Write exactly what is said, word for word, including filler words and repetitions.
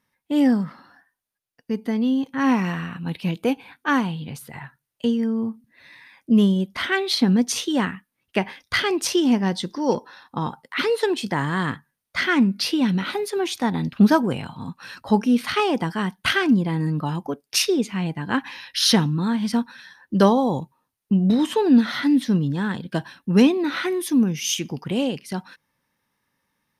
"에유." 그랬더니 "아." 뭐 이렇게 할 때 "아이." 이랬어요. "에유." 你叹什么气呀?" 그러니까 탄치 해 가지고 어 한숨 쉬다 탄치 하면 한숨을 쉬다라는 동사구예요. 거기 사에다가 탄이라는 거하고 치 사에다가 什么 해서 "너 무슨 한숨이냐?" 그러니까 "웬 한숨을 쉬고 그래?" 그래서